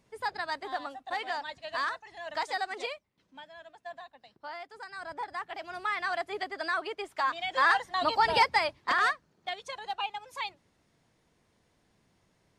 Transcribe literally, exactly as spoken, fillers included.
सतरा बार तिथं मग कशाला म्हणजे माझा नवरा मस्त धडधाकट आहे. होय तुझा नवरा धडधाकट आहे म्हणून माझ्या नवऱ्याचं इथं तिथं नाव घेतीस का? मग कोण घेतय? त्या विचारू त्या बाईना म्हणून साईन